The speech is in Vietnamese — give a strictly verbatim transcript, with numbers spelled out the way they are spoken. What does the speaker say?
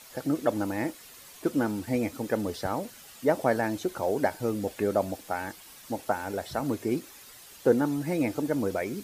các nước Đông Nam Á. Trước năm hai nghìn không trăm mười sáu, giá khoai lang xuất khẩu đạt hơn một triệu đồng một tạ, một tạ là sáu mươi ki lô gam. Từ năm hai nghìn không trăm mười bảy